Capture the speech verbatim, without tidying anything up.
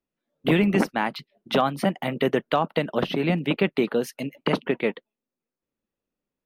During this match, Johnson entered the top ten Australian wicket-takers in Test cricket.